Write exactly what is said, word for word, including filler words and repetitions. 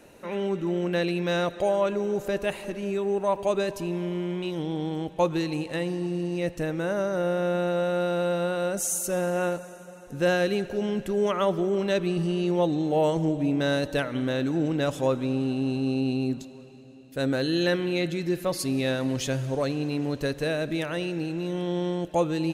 يعودون لما قالوا فتحرير رقبة من قبل أن يتماسا ذلكم توعظون به والله بما تعملون خبير. فمن لم يجد فصيام شهرين متتابعين من قبل